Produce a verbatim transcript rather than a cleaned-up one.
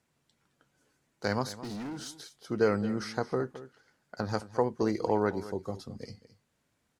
They must be used to their new shepherd and have probably already forgotten me.